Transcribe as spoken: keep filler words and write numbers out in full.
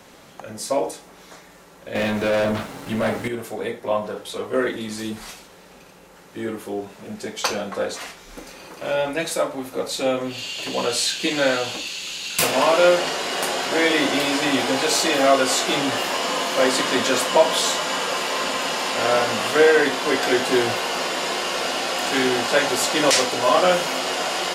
and salt, and um, you make beautiful eggplant dip. So very easy, beautiful in texture and taste. Um, next up we've got some, if you want to skin a tomato, really easy. You can just see how the skin basically just pops. Um, very quickly to to take the skin off the tomato.